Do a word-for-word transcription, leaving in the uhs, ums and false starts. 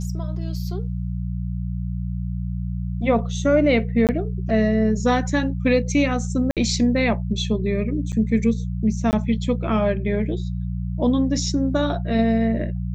nefes mi alıyorsun? Yok, şöyle yapıyorum. Ee, zaten pratiği aslında işimde yapmış oluyorum. Çünkü Rus misafir çok ağırlıyoruz. Onun dışında e,